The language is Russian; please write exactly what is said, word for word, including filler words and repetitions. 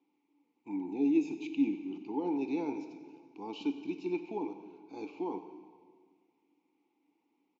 У меня есть очки виртуальной реальности, планшет, три телефона, айфон.